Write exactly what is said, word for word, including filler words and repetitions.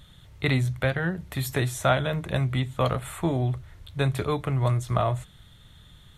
It is better to stay silent and be thought a fool than to open one's mouth.